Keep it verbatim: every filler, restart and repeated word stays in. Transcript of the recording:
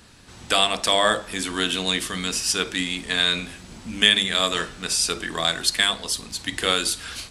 Donna Tartt, he's originally from Mississippi, and many other Mississippi writers, countless ones, because